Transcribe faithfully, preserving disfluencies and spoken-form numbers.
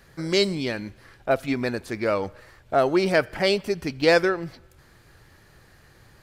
Minion a few minutes ago. Uh, we have painted together